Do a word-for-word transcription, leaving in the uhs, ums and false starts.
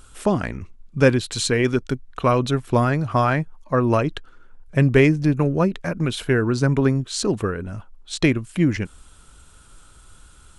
fine. That is to say that the clouds are flying high, are light, and bathed in a white atmosphere resembling silver in a state of fusion.